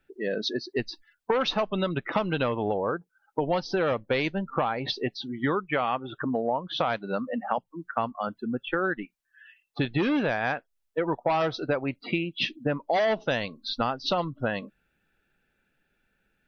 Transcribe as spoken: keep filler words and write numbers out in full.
is. It's, it's first helping them to come to know the Lord, but once they're a babe in Christ, it's your job is to come alongside of them and help them come unto maturity. To do that, it requires that we teach them all things, not some things.